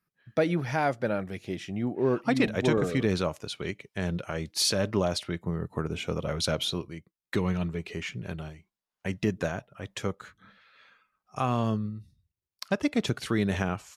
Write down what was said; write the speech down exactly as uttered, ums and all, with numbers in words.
But you have been on vacation. You were. You I did. Were. I took a few days off this week, and I said last week when we recorded the show that I was absolutely going on vacation, and I, I did that. I took, um, I think I took three and a half